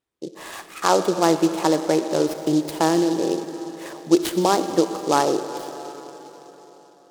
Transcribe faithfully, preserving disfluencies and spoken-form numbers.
How do I recalibrate those internally? Which might look like